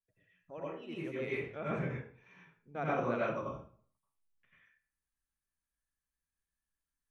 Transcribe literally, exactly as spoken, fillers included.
俺いいですよ、ゲーム。なるほど、なるほど。